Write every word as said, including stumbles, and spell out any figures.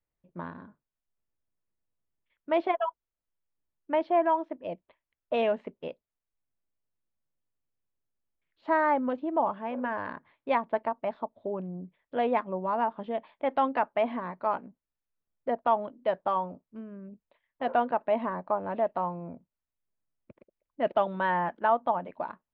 มาไม่ใช่ร่องไม่ใช่ร่องสิบเอ็ดเอวสิบเอ็ดใช่มือที่หมอให้มาอยากจะกลับไปขอบคุณเลยอยากรู้ว่าแบบเขาช่วยแต่ต้องกลับไปหาก่อนเดี๋ยวต้องเดี๋ยวต้องอืมเดี๋ยวต้องกลับไปหาก่อนแล้วเดี๋ยวต้องเดี๋ยวต้องมาเล่าต่อดีกว่า